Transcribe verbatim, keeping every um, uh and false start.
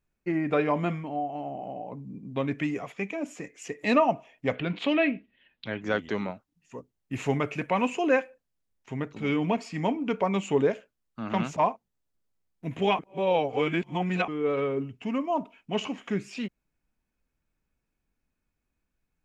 Et d'ailleurs, même en- en- dans les pays africains, c'est c'est énorme. Il y a plein de soleil. Et Exactement. il faut, il faut mettre les panneaux solaires. Il faut mettre euh, au maximum de panneaux solaires. Comme Mhm. ça, on pourra avoir euh, les nominations, euh, tout le monde. Moi, je trouve que si